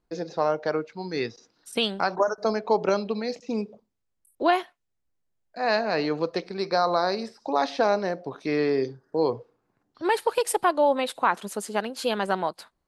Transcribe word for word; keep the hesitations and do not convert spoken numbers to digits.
eles falaram que era o último mês. Sim. Agora estão me cobrando do mês cinco. Ué? É, aí eu vou ter que ligar lá e esculachar, né? Porque, pô... Mas por que que você pagou o mês quatro se você já nem tinha mais a moto?